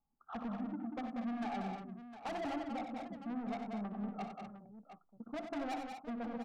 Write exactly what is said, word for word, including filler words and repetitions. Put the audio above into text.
هتديكي تفتح مهمة أوي. قبل ما نبدأ في التسليم الوقت المجهود أكتر، تخطي الوقت أنت